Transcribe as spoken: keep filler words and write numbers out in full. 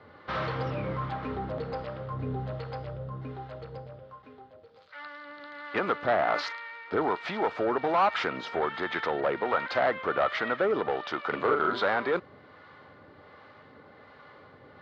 In the past, there were few affordable options for digital label and tag production available to converters and in